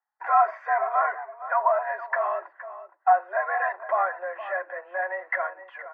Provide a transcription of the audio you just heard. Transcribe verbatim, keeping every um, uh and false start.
Gossamer, the one is called a limited partnership in many countries.